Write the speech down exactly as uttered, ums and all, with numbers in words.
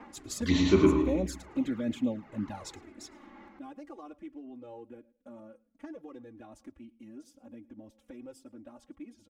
specifically advanced interventional endoscopies. Now, I think a lot of people will know that uh, kind of what an endoscopy is. I think the most famous of endoscopies is